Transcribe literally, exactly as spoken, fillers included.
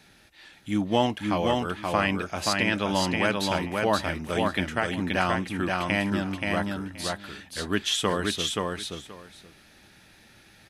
You won't, you however, won't, however, find a standalone website, website for him, though you can track him down through Canyon, Canyon records, records, a rich source, a rich source of, of